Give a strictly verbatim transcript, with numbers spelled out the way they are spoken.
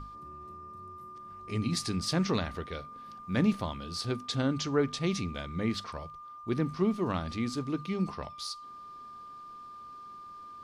In East and Central Africa, many farmers have turned to rotating their maize crop with improved varieties of legume crops.